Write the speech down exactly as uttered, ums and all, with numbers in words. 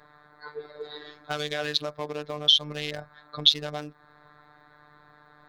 A vegades la pobra dona somreia, com si davant